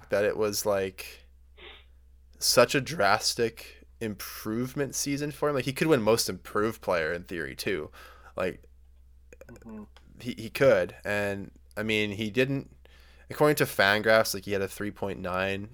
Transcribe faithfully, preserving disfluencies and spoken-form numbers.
that it was like such a drastic improvement season for him. Like he could win most improved player in theory too. Like mm-hmm. he, he could. And I mean, he didn't, according to Fangraphs, like he had a three point nine